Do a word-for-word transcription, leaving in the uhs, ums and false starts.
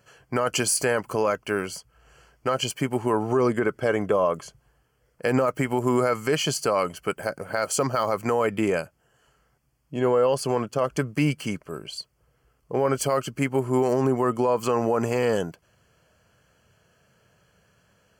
not just stamp collectors, not just people who are really good at petting dogs, and not people who have vicious dogs but ha- have somehow have no idea. You know, I also want to talk to beekeepers. I want to talk to people who only wear gloves on one hand.